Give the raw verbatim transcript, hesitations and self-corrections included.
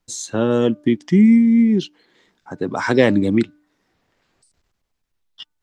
أسهل بكتير، هتبقى حاجة يعني جميلة.